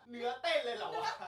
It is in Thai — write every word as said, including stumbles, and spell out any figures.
เนื้อเต้นเลยเหรอวะ